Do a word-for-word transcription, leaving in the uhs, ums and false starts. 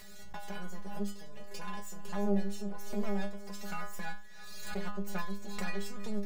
auf der einen Seite anstrengend. Klar, es sind tausend Menschen, du hast immer Leute auf der Straße. Wir hatten zwar richtig geile Shootings,